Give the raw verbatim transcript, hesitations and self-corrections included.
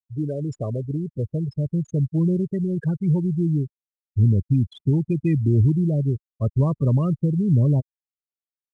વિનાની સામગ્રી પ્રસંગ સાથે સંપૂર્ણ રીતે મેળ ખાતી હોવી જોઈએ. હું નથી ઈચ્છતો કે તે બેહુદી લાગે અથવા પ્રમાણસરની ન લાગે.